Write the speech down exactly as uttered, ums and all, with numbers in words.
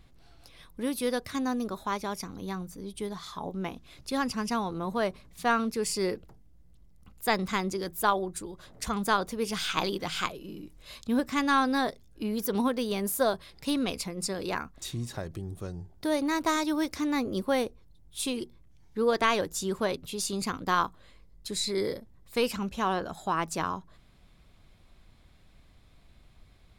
我就觉得看到那个花椒长的样子，就觉得好美。就像常常我们会非常就是赞叹这个造物主创造，特别是海里的海鱼，你会看到那鱼怎么会的颜色可以美成这样，七彩缤纷。对，那大家就会看到，你会去，如果大家有机会去欣赏到，就是非常漂亮的花椒。